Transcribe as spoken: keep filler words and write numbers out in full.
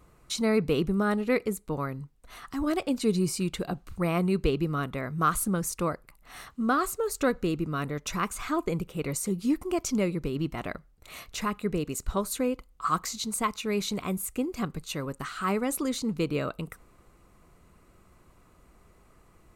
Revolutionary baby monitor is born. I want to introduce you to a brand new baby monitor, Masimo Stork. Masimo Stork Baby Monitor tracks health indicators so you can get to know your baby better. Track your baby's pulse rate, oxygen saturation, and skin temperature with the high-resolution video and